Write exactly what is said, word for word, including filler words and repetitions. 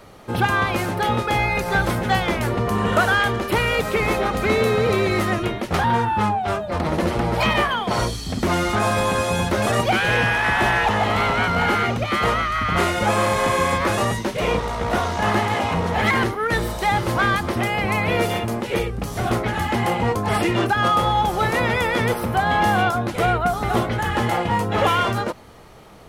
Trying to make a stand, but I'm taking a beating. Yeah! Yeah! Yeah! Keep the faith. Every step I take, keep the faith. Seems I always stumble.